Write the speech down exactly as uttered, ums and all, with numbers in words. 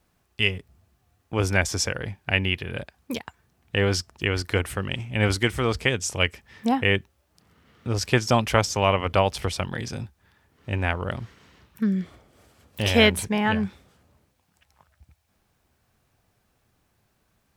it was necessary. I needed it. Yeah. It was it was good for me, and it was good for those kids. Like yeah. it, those kids don't trust a lot of adults for some reason in that room. Hmm. And, kids, man.